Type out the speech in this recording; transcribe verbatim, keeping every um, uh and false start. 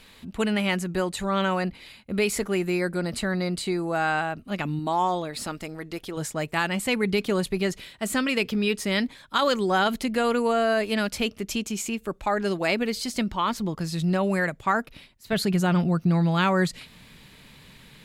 put in the hands of Build Toronto, and basically they are going to turn into uh, like a mall or something ridiculous like that. And I say ridiculous because as somebody that commutes in, I would love to go to a, you know, take the T T C for part of the way, but it's just impossible because there's nowhere to park, especially because I don't work normal hours.